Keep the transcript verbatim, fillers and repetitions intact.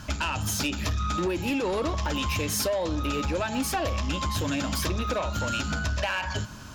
Azzi. Due di loro, Alice Soldi e Giovanni Salemi, sono ai nostri microfoni. Da